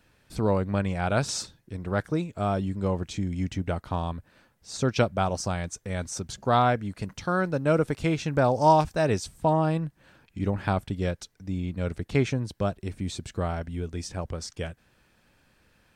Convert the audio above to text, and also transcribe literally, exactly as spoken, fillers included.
throwing money at us indirectly, uh, you can go over to youtube dot com, search up Battle Science, and subscribe. You can turn the notification bell off. That is fine. You don't have to get the notifications, but if you subscribe, you at least help us get